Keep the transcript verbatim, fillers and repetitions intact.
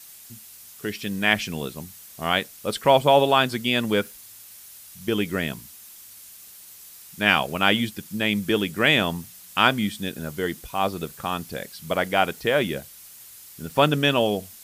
Christian nationalism. All right, let's cross all the lines again with Billy Graham. Now, when I use the name Billy Graham, I'm using it in a very positive context. But I got to tell you, in the fundamental